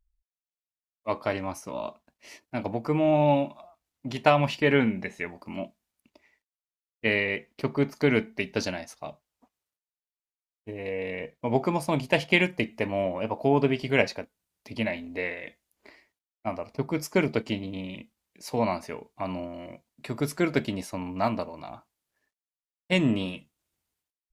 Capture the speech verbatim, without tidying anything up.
わかりますわ。なんか僕もギターも弾けるんですよ、僕も。で、曲作るって言ったじゃないですか。で、まあ僕もそのギター弾けるって言っても、やっぱコード弾きぐらいしかできないんで、なんだろう、曲作るときに、そうなんですよ。あの、曲作るときに、その、なんだろうな、変に